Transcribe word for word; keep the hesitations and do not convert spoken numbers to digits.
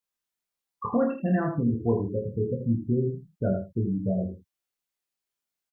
Quick announcement before we get to this that we did just for you guys.